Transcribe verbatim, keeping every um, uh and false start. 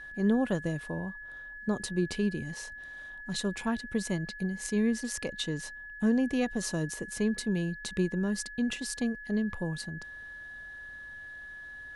In order, therefore, not to be tedious, I shall try to present in a series of sketches only the episodes that seem to me to be the most interesting and important.